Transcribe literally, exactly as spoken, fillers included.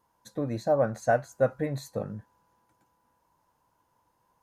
Estudis Avançats de Princeton.